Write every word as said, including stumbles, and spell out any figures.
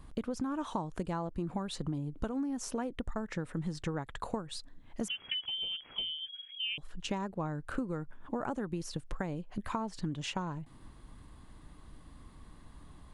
It was not a halt the galloping horse had made, but only a slight departure from his direct course, as wolf, jaguar, cougar, or other beast of prey had caused him to shy.